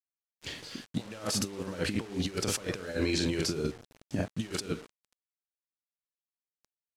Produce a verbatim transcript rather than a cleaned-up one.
You know, to deliver my people, you have to fight their enemies, and you have to, yeah. you have to